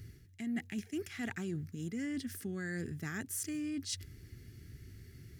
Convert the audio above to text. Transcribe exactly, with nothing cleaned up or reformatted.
And I think had I waited for that stage,